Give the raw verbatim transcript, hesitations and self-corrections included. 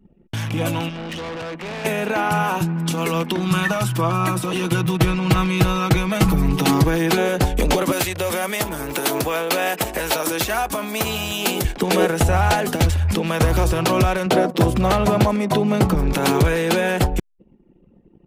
Y en un mundo de guerra, solo tú me das paz. Oye, que tú tienes una mirada que me encanta, baby, y un cuerpecito que mi mente envuelve. Estás hecha pa' mí, tú me resaltas. Tú me dejas enrolar entre tus nalgas, mami, tú me encanta, baby.